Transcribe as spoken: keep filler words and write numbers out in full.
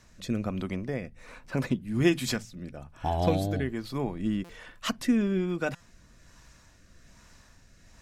지는 감독인데 상당히 유해주셨습니다. 아. 선수들에게서도 이 하트가